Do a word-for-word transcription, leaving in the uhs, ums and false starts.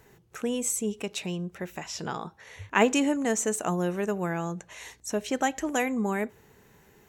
please seek a trained professional. I do hypnosis all over the world, so if you'd like to learn more,